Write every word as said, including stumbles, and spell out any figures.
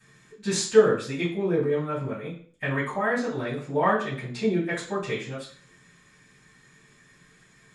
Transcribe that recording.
disturbs the equilibrium of money and requires at length large and continued exportation of